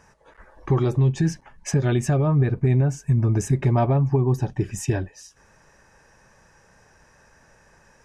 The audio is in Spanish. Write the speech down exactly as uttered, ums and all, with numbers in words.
Por las noches se realizaban verbenas en donde se quemaban fuegos artificiales.